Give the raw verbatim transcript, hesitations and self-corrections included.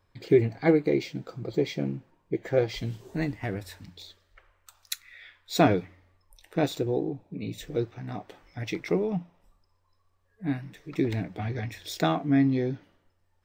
including aggregation, composition, recursion, and inheritance. So, first of all, we need to open up Magic Draw, and we do that by going to the Start menu,